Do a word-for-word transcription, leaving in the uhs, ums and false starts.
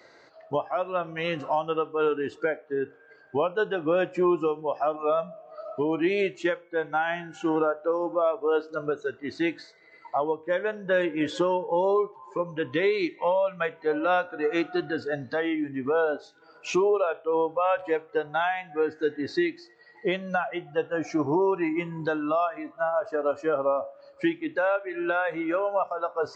Muharram means honorable, respected. What are the virtues of Muharram? Who read chapter nine, Surah Tawbah, verse number thirty-six. Our calendar is so old from the day Almighty Allah created this entire universe. Surah Tawbah, chapter nine, verse thirty-six. Inna iddata shuhuri inda Allahi isna ashara shahra fi kitabillahi yawma khalaqa